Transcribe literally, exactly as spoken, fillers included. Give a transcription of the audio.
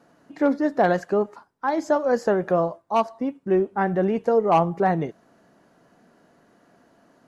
Through the telescope, I saw a circle of deep blue and a little round planet.